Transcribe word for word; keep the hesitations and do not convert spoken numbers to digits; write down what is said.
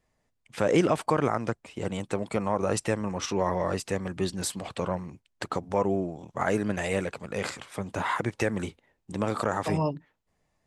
فايه الافكار اللي عندك؟ يعني انت ممكن النهارده عايز تعمل مشروع او عايز تعمل بيزنس محترم تكبره، عيل من عيالك من الاخر، فانت حابب تعمل ايه؟ دماغك رايحه فين؟ اه